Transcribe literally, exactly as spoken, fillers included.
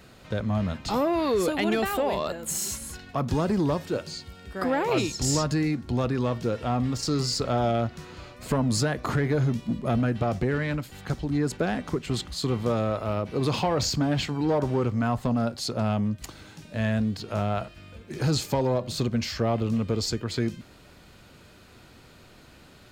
that moment. Oh, so and your thoughts? I bloody loved it. Great. Great. I bloody, bloody loved it. Um, this is uh, from Zach Kreger, who uh, made Barbarian a f- couple of years back, which was sort of a, uh, it was a horror smash, a lot of word of mouth on it. Um, and uh, his follow-up has sort of been shrouded in a bit of secrecy.